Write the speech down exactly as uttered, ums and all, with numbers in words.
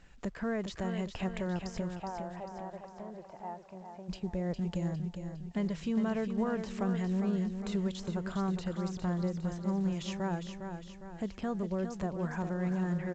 The courage that had kept her up so far had not extended to asking Saint Hubert again, and a few muttered words from Henri, to which the Vicomte had responded with only a shrug, had killed the words that were hovering on her